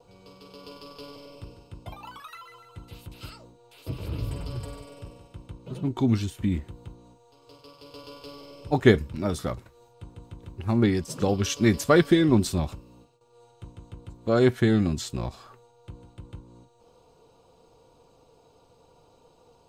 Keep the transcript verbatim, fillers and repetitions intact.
Das ist ein komisches Vieh. Okay, alles klar. Haben wir jetzt, glaube ich... Ne, zwei fehlen uns noch. Zwei fehlen uns noch.